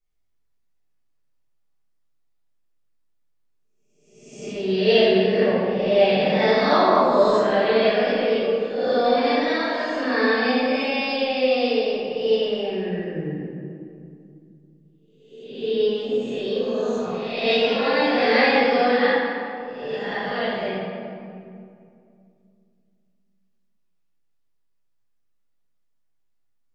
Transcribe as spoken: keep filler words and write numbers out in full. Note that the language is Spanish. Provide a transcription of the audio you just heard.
Sí, vistro. Eh, he estado cómodo, ¿sabes? Es lo que te digo. Todo es aproximadamente, em, y sí, mucho. Es que con el tema del dólar está fuerte.